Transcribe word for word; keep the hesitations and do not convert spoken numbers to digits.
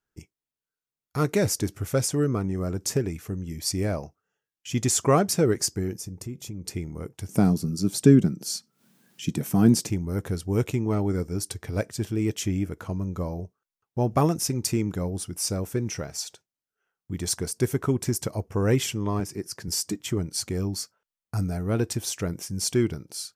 Our guest is Professor Emanuela Tilley from U C L. She describes her experience in teaching teamwork to thousands of students. She defines teamwork as working well with others to collectively achieve a common goal, while balancing team goals with self-interest. We discuss difficulties to operationalize its constituent skills and their relative strengths in students.